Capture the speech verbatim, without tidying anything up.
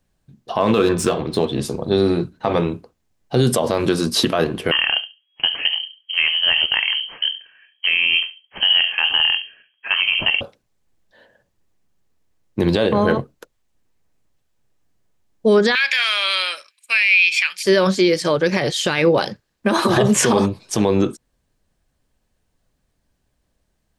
好像都已经知道我们作息什么，就是他们，他是早上就是七八点去，你们家也会吗？哦，我家的会想吃东西的时候就开始摔碗，然后啊，很吵。怎么怎么